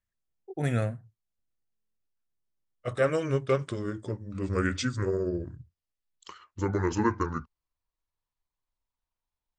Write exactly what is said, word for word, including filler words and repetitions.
Uy, no. Acá no, no tanto, eh, con los mariachis no. O sea, bueno, eso depende.